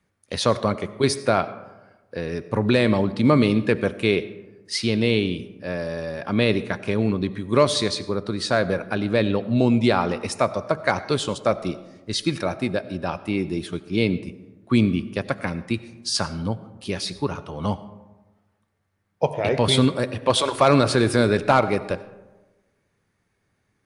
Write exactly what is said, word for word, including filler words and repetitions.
È sorto anche questo eh, problema ultimamente perché C N A eh, America, che è uno dei più grossi assicuratori cyber a livello mondiale, è stato attaccato e sono stati esfiltrati da, i dati dei suoi clienti. Quindi gli attaccanti sanno chi è assicurato o no. Okay, e, possono, quindi... e possono fare una selezione del target.